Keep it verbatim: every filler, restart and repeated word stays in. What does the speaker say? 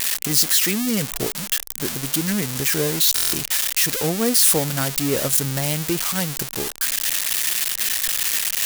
It is extremely important that the beginner in literary study should always form an idea of the man behind the book.